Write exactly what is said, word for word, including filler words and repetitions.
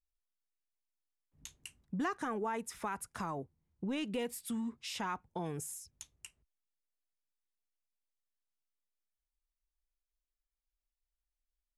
Black and white fat cow wey get two sharp horns.